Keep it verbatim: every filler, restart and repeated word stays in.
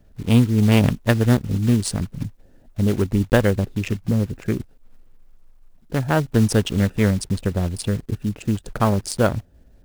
The angry man evidently knew something, and it would be better that he should know the truth. There has been such interference, Mister Vavasor, if you choose to call it so.